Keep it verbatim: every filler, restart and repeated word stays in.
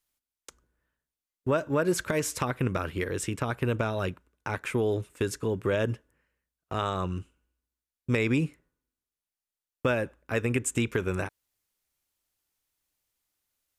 what what is Christ talking about here? Is he talking about like actual physical bread? Um, maybe, but I think it's deeper than that.